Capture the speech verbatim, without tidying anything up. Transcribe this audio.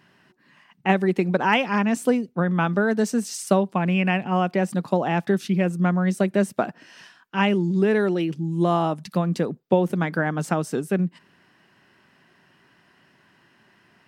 everything. But I honestly remember, this is so funny, and I'll have to ask Nicole after if she has memories like this, but I literally loved going to both of my grandma's houses. And